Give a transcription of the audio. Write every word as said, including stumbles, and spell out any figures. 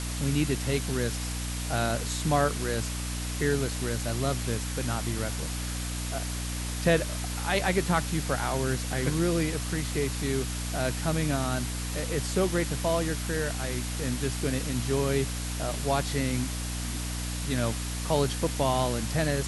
We need to take risks, uh, smart risks, fearless risks. I love this, but not be reckless. Uh, Ted, I, I could talk to you for hours. I really appreciate you uh, coming on. It's so great to follow your career. I am just going to enjoy uh, watching, you know, college football and tennis